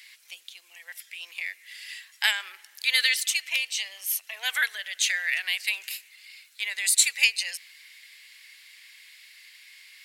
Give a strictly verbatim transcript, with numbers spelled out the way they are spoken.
Thank you, Myra, for being here. Um, you know, there's two pages. I love our literature, and I think, you know, there's two pages.